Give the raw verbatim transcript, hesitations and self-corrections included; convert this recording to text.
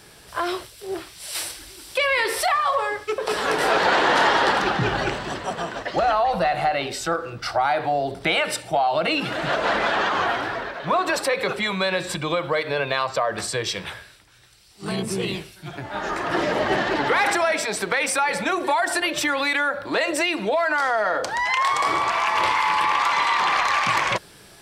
Oh, give me a shower! Well, that had a certain tribal dance quality. We'll just take a few minutes to deliberate and then announce our decision. Lindsay. Congratulations to Bayside's new varsity cheerleader, Lindsay Warner.